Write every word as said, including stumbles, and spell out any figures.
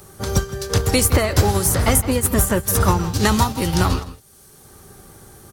Vi ste uz S B S na srpskom, na mobilnom.